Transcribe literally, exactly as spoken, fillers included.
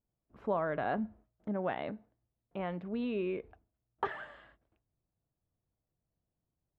Florida in a way. And we